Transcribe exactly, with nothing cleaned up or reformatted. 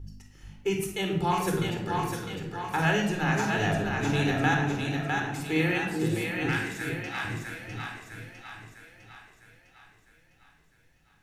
It's impossible, it's impossible, to impossible. And at international level, we need a man, we need a man, experience, experience, experience.